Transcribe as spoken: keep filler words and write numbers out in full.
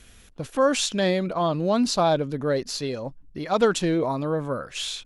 The first named on one side of the Great Seal, the other two on the reverse.